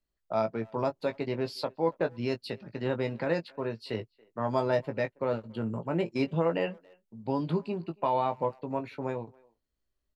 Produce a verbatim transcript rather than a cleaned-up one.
আ ওই প্রহ্লাদ যেভাবে সাপোর্টটা দিয়েছে, তাকে যেভাবে এনকারেজ করেছে নরমাল লাইফে ব্যাক করার জন্য। মানে এই ধরনের বন্ধু কিন্তু পাওয়া বর্তমান সময়ে